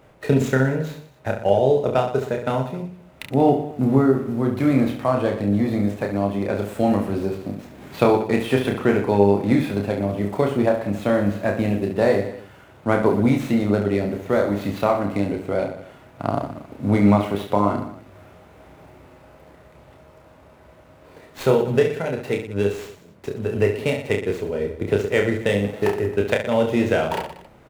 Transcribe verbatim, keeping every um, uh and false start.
concerns at all about this technology? Well, we're, we're doing this project and using this technology as a form of resistance. So it's just a critical use of the technology. Of course, we have concerns at the end of the day, right? But we see liberty under threat. We see sovereignty under threat. Uh, we must respond. So they try to take this, to, they can't take this away because everything, it, it, the technology is out.